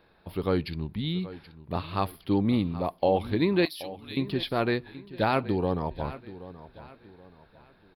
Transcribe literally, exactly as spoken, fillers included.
آفریقای جنوبی و هفتمین و آخرین رئیس جمهور این کشور در دوران آپارتاید.